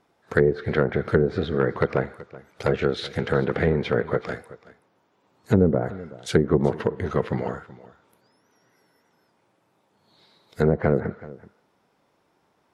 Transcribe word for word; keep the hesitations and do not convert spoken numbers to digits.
Praise can turn to criticism very quickly. Pleasures can turn to pains very quickly. And then back. So you go, more for, you go for more. And that kind of